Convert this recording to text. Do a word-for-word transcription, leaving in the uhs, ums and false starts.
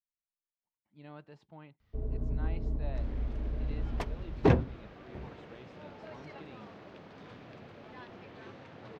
you know, at this point, it's nice that it is really becoming a three-horse race, though. Sloan's getting